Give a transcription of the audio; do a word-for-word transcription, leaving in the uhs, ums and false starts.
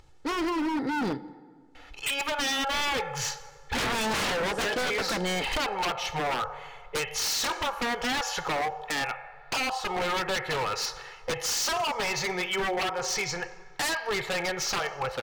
うんうんうん。Even add eggs. Recipes and much more. It's super fantastical and awesomely ridiculous. It's so amazing that you will want to season everything in sight with it.